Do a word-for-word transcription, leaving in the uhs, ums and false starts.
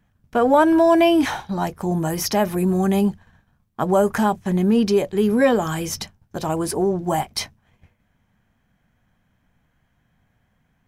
But one morning, like almost every morning, I woke up and immediately realised that I was all wet.